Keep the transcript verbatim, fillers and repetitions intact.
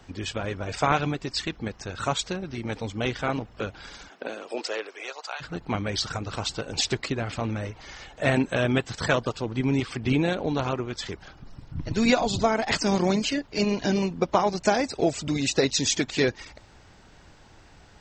Dus wij, wij varen met dit schip met uh, gasten die met ons meegaan op, uh, uh, rond de hele wereld eigenlijk. Maar meestal gaan de gasten een stukje daarvan mee. En uh, met het geld dat we op die manier verdienen, onderhouden we het schip. En doe je als het ware echt een rondje in een bepaalde tijd? Of doe je steeds een stukje